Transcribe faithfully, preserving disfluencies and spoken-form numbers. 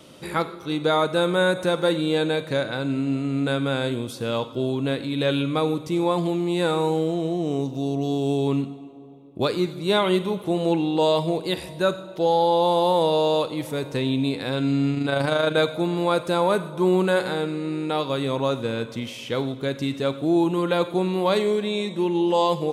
الحق بعدما تبين كأنما يساقون إلى الموت وهم ينظرون وإذ يعدكم الله إحدى الطائفتين أنها لكم وتودون أن غير ذات الشوكة تكون لكم ويريد الله